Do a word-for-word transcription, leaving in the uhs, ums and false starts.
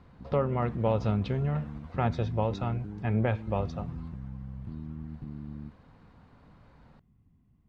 Doctor Mark Baltzan Junior, Frances Baltzan, and Beth Baltzan.